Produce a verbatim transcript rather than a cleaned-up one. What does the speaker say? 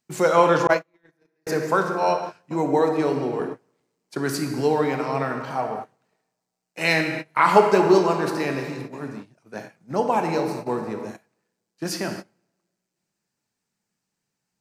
For elders right here, they said, first of all, you are worthy, O Lord, to receive glory and honor and power. And I hope that we'll understand that he's worthy of that. Nobody else is worthy of that. Just him.